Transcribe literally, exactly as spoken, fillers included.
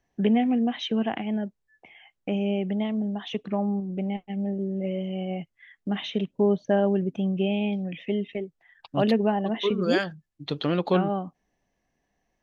بنعمل محشي ورق عنب. آه بنعمل محشي كرنب. بنعمل آه محشي الكوسة والبتنجان والفلفل. اقول انتوا لك بقى على بتعملوا محشي كله جديد. يعني، انتوا بتعملوا كله؟ اه